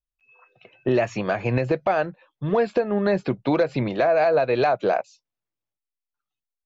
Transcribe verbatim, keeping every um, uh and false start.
Las imágenes de Pan muestran una estructura similar a la del atlas.